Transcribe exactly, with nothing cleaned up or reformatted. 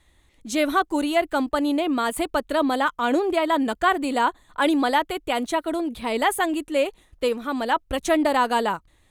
जेव्हा कुरिअर कंपनीने माझे पत्र मला आणून द्यायला नकार दिला आणि मला ते त्यांच्याकडून घ्यायला सांगितले तेव्हा मला प्रचंड राग आला.